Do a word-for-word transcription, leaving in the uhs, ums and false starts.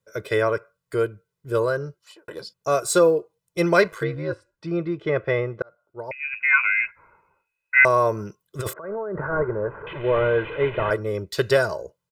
a chaotic good villain. I guess. Uh, so in my previous D and D campaign, that Rob, um, the final antagonist was a guy named Tadel.